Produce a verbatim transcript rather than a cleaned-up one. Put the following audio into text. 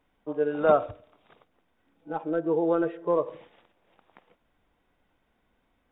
الحمد لله نحمده ونشكره